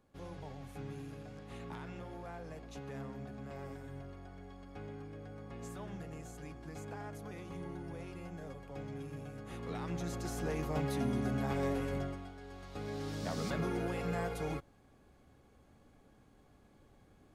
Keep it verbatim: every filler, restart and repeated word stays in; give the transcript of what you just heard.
Born for me, I know I let you down tonight. So many sleepless nights where you were waiting up on me. Well, I'm just a slave unto the night. Now remember when I told you